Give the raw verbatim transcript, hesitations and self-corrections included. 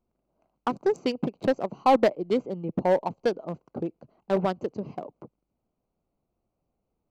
After seeing pictures of how bad it is in Nepal after the earthquake, I wanted to help.